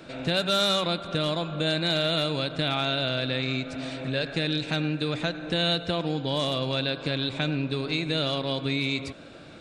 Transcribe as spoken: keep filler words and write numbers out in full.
تباركت ربنا وتعاليت، لك الحمد حتى ترضى ولك الحمد إذا رضيت.